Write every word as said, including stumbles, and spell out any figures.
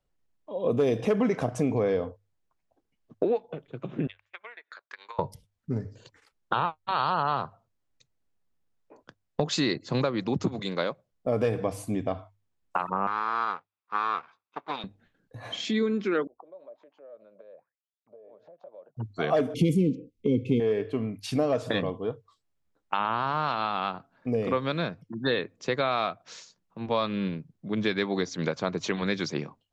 어, 네, 태블릿 같은 거예요. 오, 잠깐만요. 태블릿 같은 거. 네. 아, 아, 아. 아. 혹시 정답이 노트북인가요? 아, 네, 맞습니다. 아, 아, 조금 쉬운 줄 알고 금방 맞힐 줄 알았는데, 오, 살짝 어려웠어요. 아, 계속 이렇게 좀 네. 지나가시더라고요. 아, 아, 아. 네. 그러면은 이제 제가 한번 문제 내보겠습니다. 저한테 질문해 주세요.